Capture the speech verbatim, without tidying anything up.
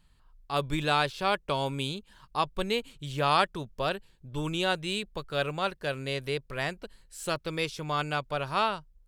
अभिलाषा Tommy अपने yacht उप्पर दुनिया दी पकरम करने दे परैंत्त सतमें शमाना पर हा।